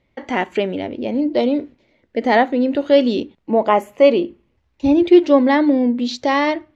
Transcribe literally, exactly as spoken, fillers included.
تفره میروی، یعنی داریم به طرف میگیم تو خیلی مقصری. یعنی توی جمله‌مون بیشتر